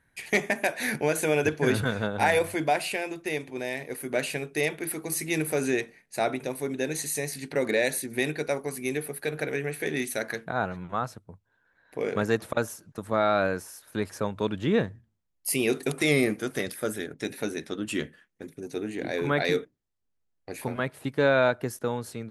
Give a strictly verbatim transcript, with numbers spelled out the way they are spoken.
Uma semana depois. Aí eu fui baixando o tempo, né? Eu fui baixando o tempo e fui conseguindo fazer, sabe? Então foi me dando esse senso de progresso, e vendo que eu tava conseguindo, eu fui ficando cada vez mais feliz, saca? Cara, massa, pô. Pô, Mas aí tu faz, tu faz flexão todo dia? sim, eu, eu tento, eu tento fazer, eu tento fazer todo dia. Tento fazer todo dia. E Aí eu, como é aí que, eu, pode como falar. é que fica a questão, assim,